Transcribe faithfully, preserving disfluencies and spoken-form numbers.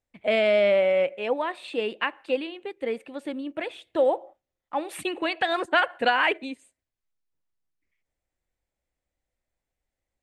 É, eu achei aquele M P três que você me emprestou há uns cinquenta anos atrás.